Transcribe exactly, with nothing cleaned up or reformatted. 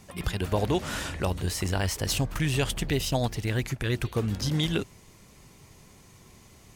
Et près de Bordeaux, lors de ces arrestations, plusieurs stupéfiants ont été récupérés, tout comme dix mille